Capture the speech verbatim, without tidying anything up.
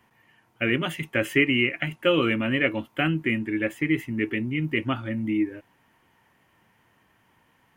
Además, esta serie ha estado de manera constante entre las series independientes más vendidas.